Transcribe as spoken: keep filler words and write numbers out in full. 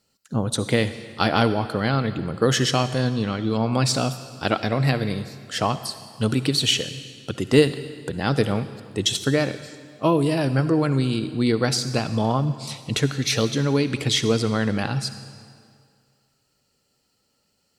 Oh, it's okay. I, I walk around, I do my grocery shopping, you know, I do all my stuff. I don't, I don't have any shots. Nobody gives a shit. But they did. But now they don't. They just forget it. Oh yeah, remember when we, we arrested that mom and took her children away because she wasn't wearing a mask?